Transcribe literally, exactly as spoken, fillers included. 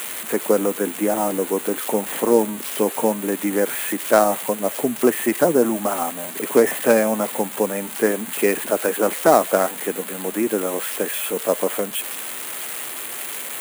è quello del dialogo, del confronto con le diversità, con la complessità dell'umano, e questa è una componente che è stata esaltata anche, dobbiamo dire, dallo stesso Papa Francesco.